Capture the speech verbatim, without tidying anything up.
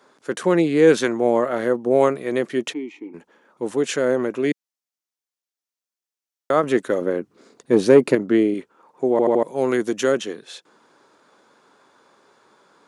For twenty years and more I have borne an imputation, of which I am at least the object of it, as they can be who are only the judges.